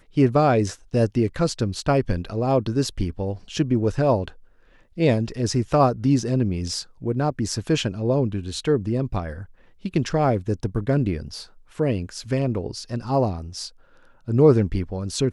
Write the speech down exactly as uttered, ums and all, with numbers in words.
He advised that the accustomed stipend allowed to this people should be withheld, and, as he thought these enemies would not be sufficient alone to disturb the empire, he contrived that the Burgundians, Franks, Vandals, and Alans, a northern people in search